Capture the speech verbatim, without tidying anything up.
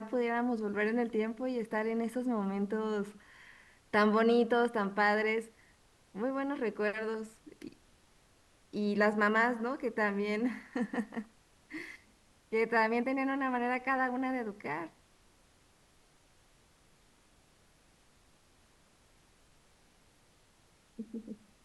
pudiéramos volver en el tiempo y estar en esos momentos tan bonitos, tan padres, muy buenos recuerdos. Y, y las mamás, ¿no? Que también, que también tenían una manera cada una de educar.